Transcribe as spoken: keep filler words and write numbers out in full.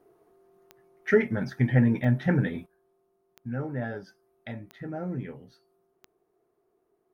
Treatments containing antimony, known as antimonials.